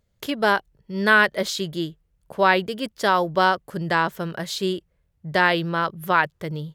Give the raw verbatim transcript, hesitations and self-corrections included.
ꯈꯤꯕ ꯅꯥꯠ ꯑꯁꯤꯒꯤ ꯈ꯭ꯋꯥꯏꯗꯒꯤ ꯆꯥꯎꯕ ꯈꯨꯟꯗꯥꯐꯝ ꯑꯁꯤ ꯗꯥꯏꯃꯥꯕꯥꯗꯇꯅꯤ꯫